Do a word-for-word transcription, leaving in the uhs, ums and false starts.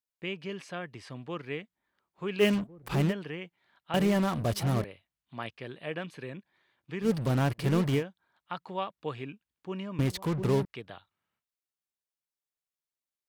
ᱯᱮᱜᱮᱞ ᱥᱟ ᱰᱤᱥᱮᱢᱵᱚᱨ ᱨᱮ ᱦᱩᱭᱞᱮᱱ ᱯᱷᱟᱭᱱᱮᱞ ᱨᱮ ᱟᱨᱮ ᱟᱱᱟᱜ ᱵᱟᱪᱷᱱᱟᱣ ᱨᱮ ᱢᱟᱭᱠᱮᱞ ᱮᱰᱟᱢᱥ ᱨᱮᱱ ᱵᱤᱨᱩᱫᱷ ᱵᱟᱱᱟᱨ ᱠᱷᱮᱞᱳᱰᱤᱭᱟᱹ ᱟᱠᱚᱣᱟᱜ ᱯᱟᱹᱦᱤᱞ ᱯᱩᱱᱭᱟ ᱢᱮᱪ ᱠᱚ ᱰᱨᱚ ᱠᱮᱫᱟ ᱾